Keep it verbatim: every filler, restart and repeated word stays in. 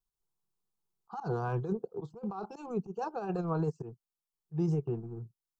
हाँ गार्डन उसमें बात नहीं हुई थी क्या गार्डन वाले से डीजे के लिए?